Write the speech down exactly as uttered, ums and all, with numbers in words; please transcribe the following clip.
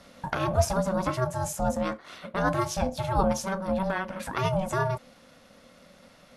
哎，不行不行，我想上厕所怎么样？然后他是就是我们其他朋友就拉他说，哎，你在外面